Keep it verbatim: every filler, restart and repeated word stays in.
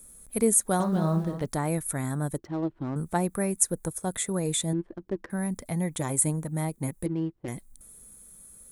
It is well known that the diaphragm of a telephone vibrates with the fluctuations of the current energizing the magnet beneath it.